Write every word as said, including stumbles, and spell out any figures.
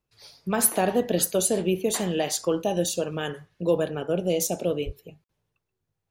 Más tarde prestó servicios en la escolta de su hermano, gobernador de esa provincia.